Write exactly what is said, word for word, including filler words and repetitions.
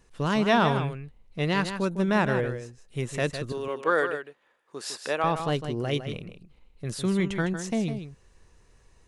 Fly down and ask what the matter is, he said to the little bird, who sped off like lightning, and soon returned saying,